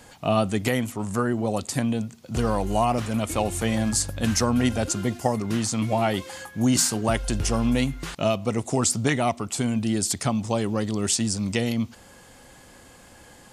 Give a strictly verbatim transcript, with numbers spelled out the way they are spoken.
Uh, the games were very well attended. There are a lot of N F L fans in Germany. That's a big part of the reason why we selected Germany. Uh, but of course, the big opportunity is to come play a regular season game.